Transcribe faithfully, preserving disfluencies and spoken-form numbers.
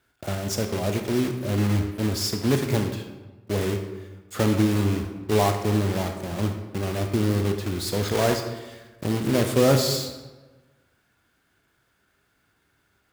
uh, and psychologically, and in a significant way from being locked in and locked down, you know, not being able to socialize. And, you know, for us,